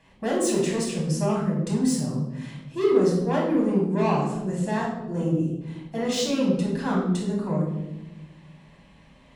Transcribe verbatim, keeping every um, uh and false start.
When Sir Tristram saw her do so, he was wonderly wroth with that lady, and ashamed to come to the court.